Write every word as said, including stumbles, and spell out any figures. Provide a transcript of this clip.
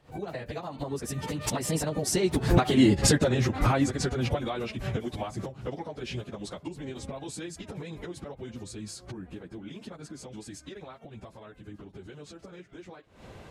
Né? Pegar uma, uma música assim que tem uma essência, né? Um conceito daquele sertanejo raiz, aquele sertanejo de qualidade, eu acho que é muito massa. Então eu vou colocar um trechinho aqui da música dos meninos pra vocês. E também eu espero o apoio de vocês, porque vai ter o link na descrição de vocês irem lá comentar, falar que veio pelo T V Meu Sertanejo. Deixa o like.